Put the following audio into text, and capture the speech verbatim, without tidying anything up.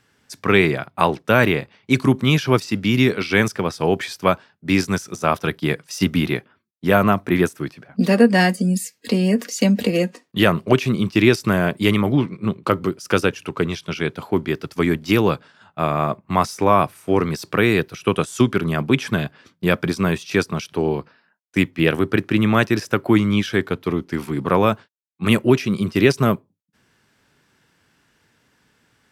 спрея «Алтария» и крупнейшего в Сибири женского сообщества «Бизнес-завтраки в Сибири». Яна, приветствую тебя. Да-да-да, Денис, привет, всем привет. Ян, очень интересная, я не могу, ну, как бы сказать, что, конечно же, это хобби, это твое дело. А, масла в форме спрея – это что-то супер необычное. Я признаюсь честно, что ты первый предприниматель с такой нишей, которую ты выбрала. Мне очень интересно